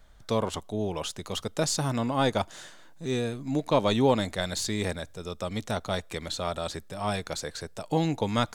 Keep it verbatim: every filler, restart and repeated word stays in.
torso kuulosti, koska tässähän on aika mukava juonenkäänne siihen, että tota, mitä kaikkea me saadaan sitten aikaiseksi, että onko Mac